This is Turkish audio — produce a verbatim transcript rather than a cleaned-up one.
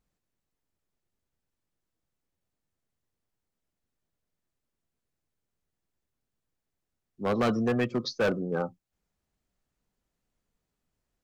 Vallahi dinlemeyi çok isterdim ya.